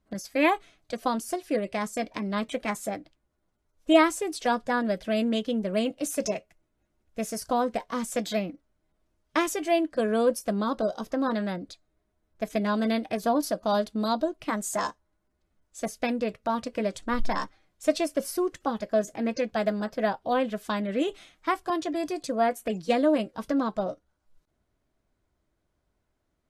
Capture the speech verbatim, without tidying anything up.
atmosphere to form sulfuric acid and nitric acid. The acids drop down with rain, making the rain acidic. This is called the acid rain. Acid rain corrodes the marble of the monument. The phenomenon is also called marble cancer. Suspended particulate matter, such as the soot particles emitted by the Mathura oil refinery, have contributed towards the yellowing of the marble.